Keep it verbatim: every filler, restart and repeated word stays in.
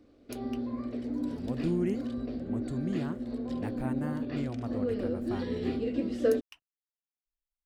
Muthuri, mutumia na kana nĩo mathondekaga bamĩrĩ.